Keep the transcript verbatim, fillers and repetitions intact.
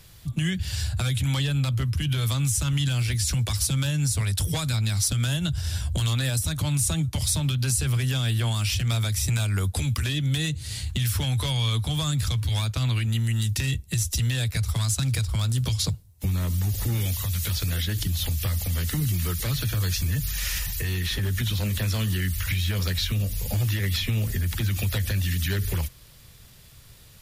avec une moyenne d'un peu plus de vingt-cinq mille injections par semaine sur les trois dernières semaines. On en est à cinquante-cinq pour cent de décévriens ayant un schéma vaccinal complet, mais il faut encore convaincre pour atteindre une immunité estimée à quatre-vingt-cinq à quatre-vingt-dix pour cent. On a beaucoup encore de personnes âgées qui ne sont pas convaincues ou qui ne veulent pas se faire vacciner. Et chez les plus de soixante-quinze ans, il y a eu plusieurs actions en direction et des prises de contact individuelles pour leur